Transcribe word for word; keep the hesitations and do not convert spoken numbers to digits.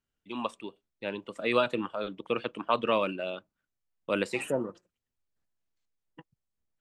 اليوم مفتوح يعني، انتوا في اي وقت المح... الدكتور يحط محاضره ولا ولا سيكشن؟